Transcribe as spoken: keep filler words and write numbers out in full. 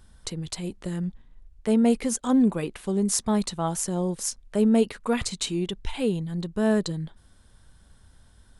To imitate them, they make us ungrateful in spite of ourselves. They make gratitude a pain and a burden.